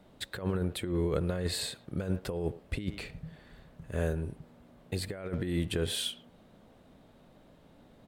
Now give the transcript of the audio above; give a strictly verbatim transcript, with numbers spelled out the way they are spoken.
coming into a nice mental peak, and he's got to be just